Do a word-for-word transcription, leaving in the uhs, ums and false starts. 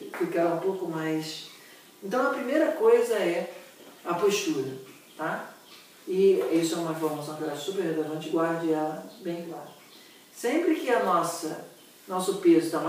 ficar um pouco mais... Então, a primeira coisa é a postura, tá? E isso é uma informação que eu acho super relevante, guarde ela bem clara. Sempre que a nossa, nosso peso está